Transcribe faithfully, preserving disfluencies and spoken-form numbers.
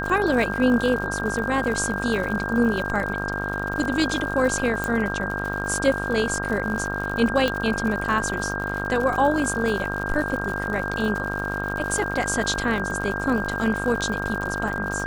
Parlor at Green Gables was a rather severe and gloomy apartment, with rigid horsehair furniture, stiff lace curtains, and white antimacassars that were always laid at a perfectly correct angle, except at such times as they clung to unfortunate people's buttons.